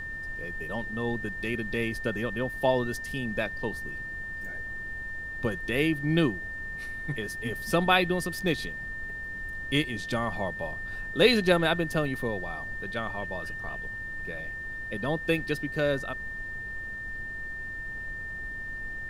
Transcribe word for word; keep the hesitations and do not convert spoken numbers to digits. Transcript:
Okay? They don't know the day-to-day stuff. They don't, they don't follow this team that closely. Right. But Dave knew is if somebody doing some snitching, it is John Harbaugh. Ladies and gentlemen, I've been telling you for a while that John Harbaugh is a problem. Okay? And don't think just because I'm